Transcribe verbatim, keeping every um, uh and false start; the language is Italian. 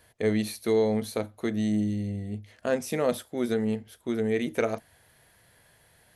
e ho visto un sacco di anzi no scusami, scusami, ritratti